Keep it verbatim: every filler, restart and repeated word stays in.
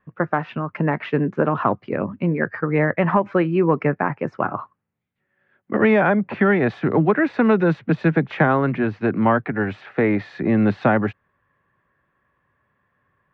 professional connections that'll help you in your career. And hopefully you will give back as well. Maria, I'm curious, what are some of the specific challenges that marketers face in the cyber